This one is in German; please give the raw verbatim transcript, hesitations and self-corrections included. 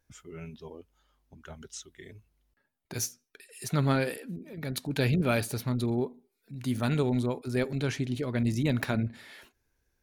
erfüllen soll, um damit zu gehen. Das ist nochmal ein ganz guter Hinweis, dass man so die Wanderung so sehr unterschiedlich organisieren kann.